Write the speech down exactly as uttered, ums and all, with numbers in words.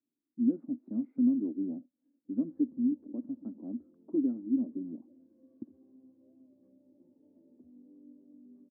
neuf anciens chemin de Rouen, vingt-sept mille trois cent cinquante Cauverville en Roumois.